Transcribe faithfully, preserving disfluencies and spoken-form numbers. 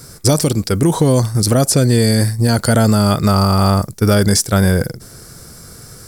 Zatvrnuté brucho, zvracanie, nejaká rana na teda jednej strane